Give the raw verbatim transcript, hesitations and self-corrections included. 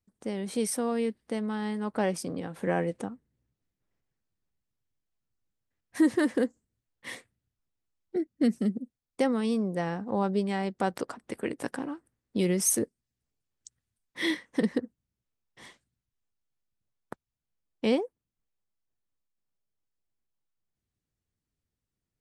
ってるし、そう言って前の彼氏には振られた。でもいいんだ。お詫びに iPad 買ってくれたから。許す。え